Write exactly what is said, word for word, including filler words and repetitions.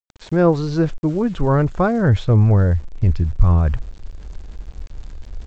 "Smells as if the woods were on fire somewhere," hinted Pod.